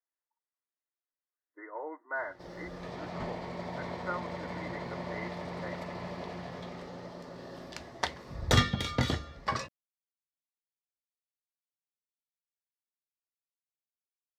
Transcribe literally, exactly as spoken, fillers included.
The old man reaches the door and fell to reading the page paper.